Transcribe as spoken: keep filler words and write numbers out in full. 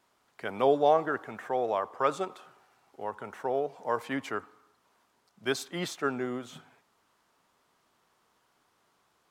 can no longer control our present or control our future. This Easter news